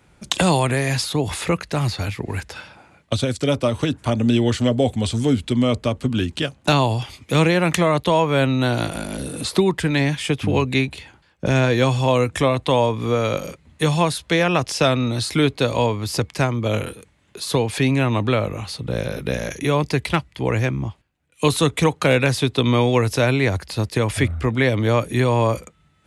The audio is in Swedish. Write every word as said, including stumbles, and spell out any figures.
Ja, det är så fruktansvärt roligt. Alltså efter detta skitpandemiår som vi har bakom oss och var ute och möta publiken. Ja, jag har redan klarat av en uh, stor turné, tjugotvå mm. gig. Uh, jag har klarat av... Uh, jag har spelat sedan slutet av september så fingrarna blöder. Alltså det, det, jag har inte knappt varit hemma. Och så krockade det dessutom med årets älgjakt så att jag fick mm. problem. Jag, jag